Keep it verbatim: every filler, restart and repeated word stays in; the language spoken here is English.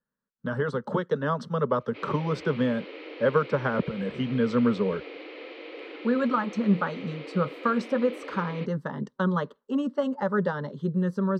Now here's a quick announcement about the coolest event ever to happen at Hedonism Resort. We would like to invite you to a first-of-its-kind event unlike anything ever done at Hedonism Resort.